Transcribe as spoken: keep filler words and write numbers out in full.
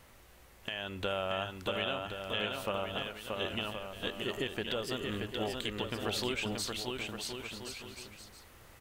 And, uh, and let me know uh, if, uh, if, uh, if, you know, if, if it doesn't, if it doesn't we'll keep looking for solutions. For solutions.